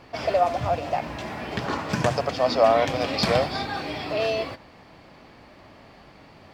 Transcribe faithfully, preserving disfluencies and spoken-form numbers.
que le vamos a brindar. ¿Cuántas personas se van a ver beneficiadas? Eh,